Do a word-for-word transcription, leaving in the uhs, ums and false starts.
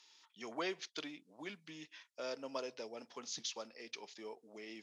Your wave three will be uh, no matter the one point six one eight of your wave